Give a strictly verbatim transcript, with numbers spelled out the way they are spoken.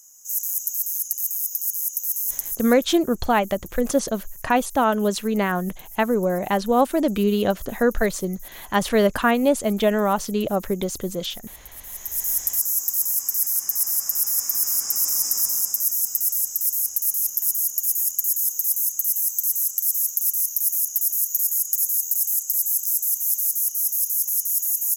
The merchant replied that the princess of Khaistan was renowned everywhere, as well for the beauty of her person as for the kindness and generosity of her disposition.